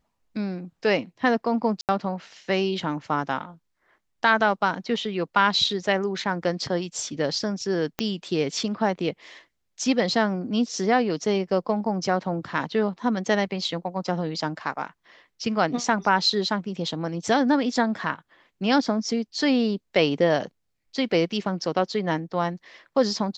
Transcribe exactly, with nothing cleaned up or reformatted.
嗯，对，它的公共交通非常发达，大到巴就是有巴士在路上跟车一起的，甚至地铁、轻快铁，基本上你只要有这个公共交通卡，就他们在那边使用公共交通有一张卡吧，尽管你上巴士、上地铁什么，你只要有那么一张卡，你要从最最北的最北的地方走到最南端，或者是从